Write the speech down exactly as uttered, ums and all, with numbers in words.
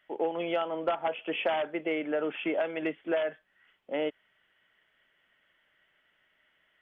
onun yanında Haçlı Şəbi deyirlər, o Şiə milislər. E,